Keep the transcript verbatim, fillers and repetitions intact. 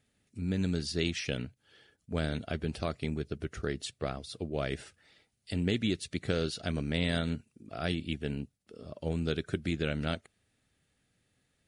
minimization when I've been talking with a betrayed spouse, a wife. And maybe it's because I'm a man. I even uh, own that it could be that I'm not